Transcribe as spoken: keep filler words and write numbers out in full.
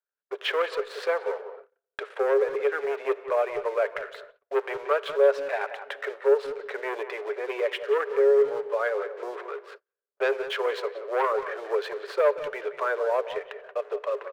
The choice of several to form an intermediate body of electors will be much less apt to convulse the community with any extraordinary or violent movements than the choice of one who was himself to be the final object of the public